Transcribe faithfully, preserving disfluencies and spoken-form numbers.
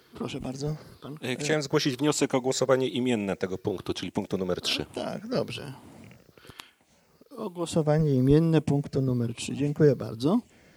Proszę bardzo. Pan... Chciałem zgłosić wniosek o głosowanie imienne tego punktu, czyli punktu numer trzy. Tak, dobrze. O głosowanie imienne punktu numer trzy. Dziękuję bardzo.